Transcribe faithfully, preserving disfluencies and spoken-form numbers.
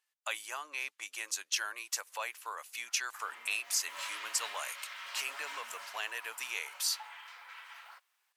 A young ape begins a journey to fight for a future for apes and humans alike. Kingdom of the Planet of the Apes.